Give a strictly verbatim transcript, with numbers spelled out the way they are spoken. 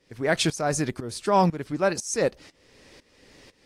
If we exercise it, it grows strong, but if we let it sit,